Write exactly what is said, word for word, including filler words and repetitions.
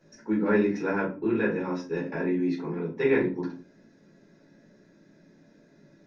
Kui kalliks läheb õlletehaste äri ühiskonnale tegelikult?